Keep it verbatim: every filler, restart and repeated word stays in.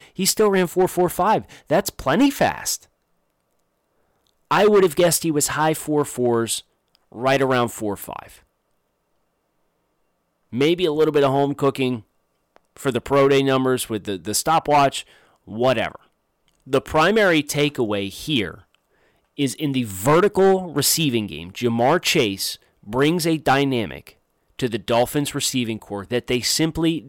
He still ran four forty-five. That's plenty fast. I would have guessed he was high four fours, right around four five. Maybe a little bit of home cooking for the pro day numbers with the, the stopwatch, whatever. The primary takeaway here is in the vertical receiving game. Ja'Marr Chase brings a dynamic to the Dolphins receiving corps that they simply